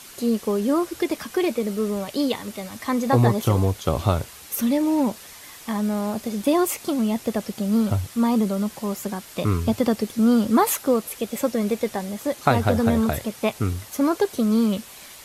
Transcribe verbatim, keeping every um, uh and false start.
きこう洋服で隠れてる部分はいいやみたいな感じだったんですよ。思っちゃう思っちゃう。はい。それもあの私ゼオスキンをやってた時に、はい、マイルドのコースがあって、うん、やってた時にマスクをつけて外に出てたんです。日焼け止めもつけて、うん、その時に